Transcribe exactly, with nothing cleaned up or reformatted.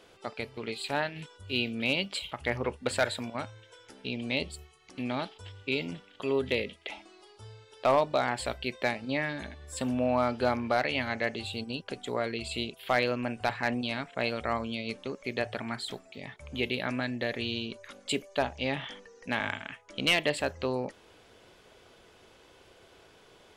pakai tulisan image, pakai huruf besar semua, image not included. Atau bahasa kitanya, semua gambar yang ada di sini kecuali si file mentahannya, file raw-nya itu tidak termasuk ya. Jadi aman dari hak cipta ya. Nah, ini ada satu